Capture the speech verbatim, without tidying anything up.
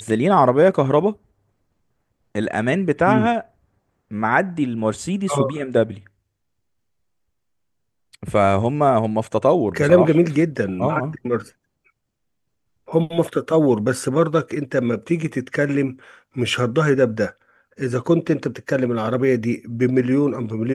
منزلين عربية كهرباء، الأمان امم. بتاعها معدي المرسيدس اه. وبي ام دبليو. فهم هم في تطور كلام بصراحة. جميل جدا اه اه. معدي المرسى. هم في تطور، بس برضك انت لما بتيجي تتكلم مش هتضاهي ده بده. اذا كنت انت بتتكلم العربيه دي بمليون او بمليون